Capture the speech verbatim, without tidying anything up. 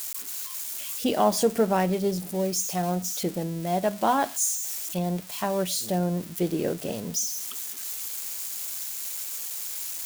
He also provided his voice talents to the Medabots and Power Stone video games.